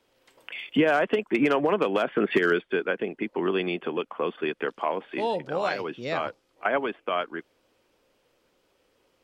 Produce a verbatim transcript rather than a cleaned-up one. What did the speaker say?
Yeah, I think that, you know, one of the lessons here is that I think people really need to look closely at their policies. Oh, you know, boy, I always yeah. thought, I always thought. Re-